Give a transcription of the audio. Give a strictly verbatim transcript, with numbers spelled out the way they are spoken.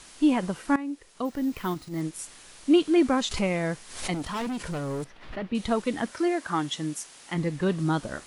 He had the frank, open countenance, neatly brushed hair, and tidy clothes that betokened a clear conscience and a good mother.